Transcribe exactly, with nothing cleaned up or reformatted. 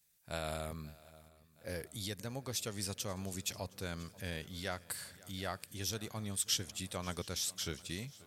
Jednemu gościowi zaczęła mówić o tym, jak, jak jeżeli on ją skrzywdzi, to ona go też skrzywdzi.